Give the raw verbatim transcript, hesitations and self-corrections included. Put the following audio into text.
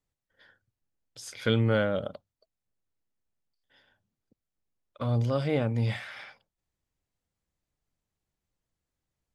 بس الفيلم آه، والله يعني